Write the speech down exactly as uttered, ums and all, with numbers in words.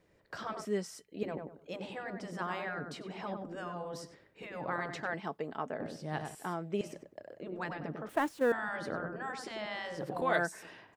comes this, you know, inherent desire to help those who are in turn helping others. Yes. Um, these, whether they're professors or nurses, of course. or